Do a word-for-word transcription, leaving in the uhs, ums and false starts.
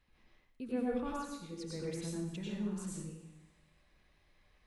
If your prostitute is greater sign of generosity,